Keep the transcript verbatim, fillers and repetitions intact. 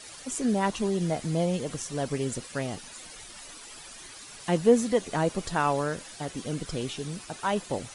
Listen naturally met many of the celebrities of France. I visited the Eiffel Tower at the invitation of Eiffel,